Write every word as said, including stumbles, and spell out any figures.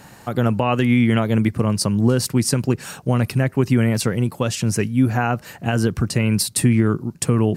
Not going to bother you. You're not going to be put on some list. We simply want to connect with you and answer any questions that you have as it pertains to your total